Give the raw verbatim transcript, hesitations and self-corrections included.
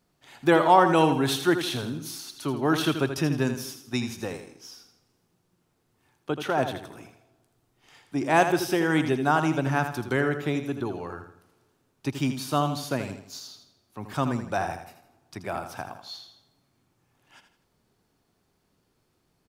There are no restrictions to worship attendance these days. But tragically, the adversary did not even have to barricade the door to keep some saints from coming back to God's house.